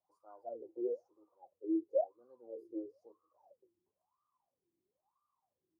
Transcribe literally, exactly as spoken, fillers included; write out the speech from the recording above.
فرزند خودش شروع کند به یک جریان درست رو شکل دهد.